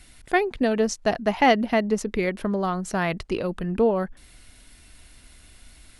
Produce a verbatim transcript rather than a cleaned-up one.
Frank noticed that the head had disappeared from alongside the open door.